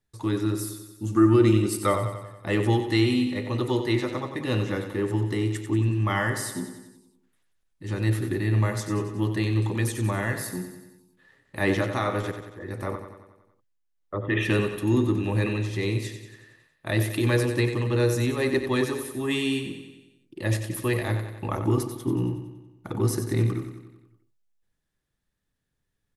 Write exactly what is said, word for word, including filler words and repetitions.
coisas, os burburinhos e tal. Aí eu voltei, aí quando eu voltei já tava pegando já, porque eu voltei tipo em março, janeiro, fevereiro, março, eu voltei no começo de março, aí já tava, já, já tava, tava fechando tudo, morrendo um monte de gente. Aí fiquei mais um tempo no Brasil, aí depois eu fui, acho que foi a- agosto, agosto, setembro.